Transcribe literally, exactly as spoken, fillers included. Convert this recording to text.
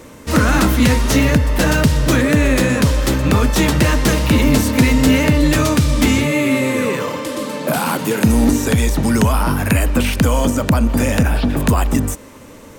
Прав я где-то был, но тебя так искренне любил. Обернулся весь бульвар, это что за пантера в платьице?